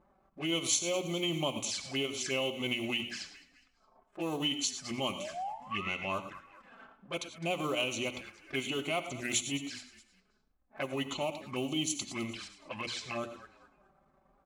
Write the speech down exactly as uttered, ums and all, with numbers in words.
We have sailed many months, we have sailed many weeks. Four weeks to the month, you may mark. But never as yet is your captain who speaks. Have we caught the least glint of a snark?